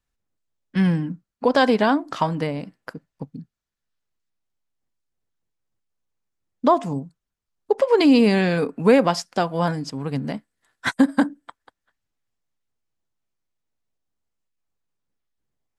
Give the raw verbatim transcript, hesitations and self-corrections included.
음, 꼬다리랑 가운데 그 부분. 나도 끝부분이 왜 맛있다고 하는지 모르겠네.